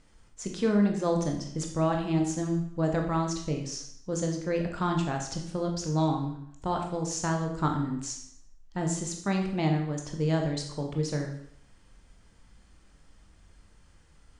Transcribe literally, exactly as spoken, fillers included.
Secure and exultant, his broad, handsome, weather-bronzed face was as great a contrast to Philip's long, thoughtful, sallow countenance as his frank manner was to the other's cold reserve.